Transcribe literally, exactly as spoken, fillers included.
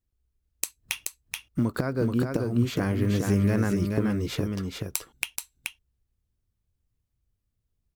mukaaga gaitaho mushanju nizingana na ikumi n'ishatu.